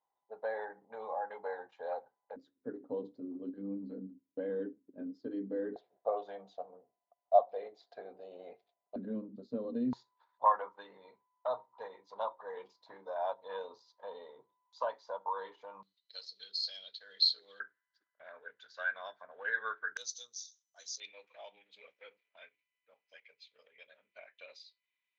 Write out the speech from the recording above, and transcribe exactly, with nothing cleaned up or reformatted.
the Bayard, new, our new Bayard shed. It's pretty close to the lagoons and Bayard and the city of Bayard's proposing some updates to the lagoon facilities. Part of the updates and upgrades to that is a site separation because it is sanitary sewer. Uh, we have to sign off on a waiver for distance. I see no problems with it. I don't think it's really going to impact us.